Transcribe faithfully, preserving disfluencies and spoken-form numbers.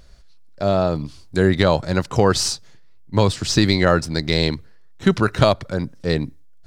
Um, there you go. And of course, most receiving yards in the game. Cooper Kupp and, and